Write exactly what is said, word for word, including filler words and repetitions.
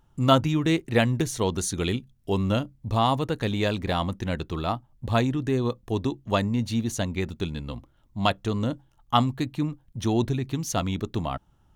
നദിയുടെ രണ്ട് സ്രോതസ്സുകളിൽ ഒന്ന് ഭാവത കലിയാൽ ഗ്രാമത്തിനടുത്തുള്ള ഭൈരുദേവ് പൊതു വന്യജീവി സങ്കേതത്തിൽ നിന്നും മറ്റൊന്ന് അംകയ്ക്കും ജോധുലയ്ക്കും സമീപത്തുമാണ്.